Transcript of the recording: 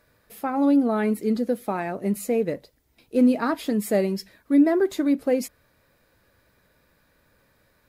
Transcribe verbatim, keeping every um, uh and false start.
following lines into the file and save it. In the options settings, remember to replace